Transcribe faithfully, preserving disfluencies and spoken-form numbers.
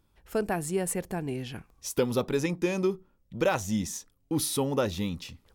Fantasia sertaneja. Estamos apresentando Brasis, o som da gente.